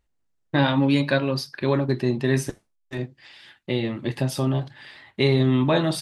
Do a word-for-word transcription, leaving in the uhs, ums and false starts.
Ah, muy bien, Carlos. Qué bueno que te interese eh, esta zona. Eh, bueno,